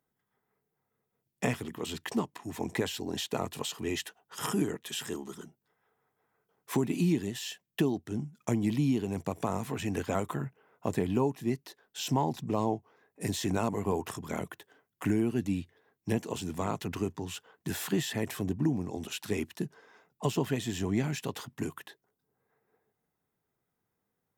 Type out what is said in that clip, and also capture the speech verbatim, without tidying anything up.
Eigenlijk was het knap hoe Van Kessel in staat was geweest geur te schilderen. Voor de iris, tulpen, anjelieren en papavers in de ruiker had hij loodwit, smaltblauw en cinnaberrood gebruikt, kleuren die, net als de waterdruppels, de frisheid van de bloemen onderstreepten, alsof hij ze zojuist had geplukt.